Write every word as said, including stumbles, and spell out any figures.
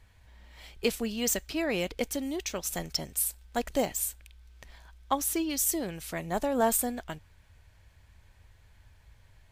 If we use a period, it's a neutral sentence, like this. I'll see you soon for another lesson on